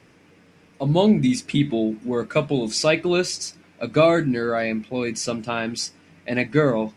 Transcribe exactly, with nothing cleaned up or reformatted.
Among these people were a couple of cyclists, a gardener I employed sometimes, and a girl.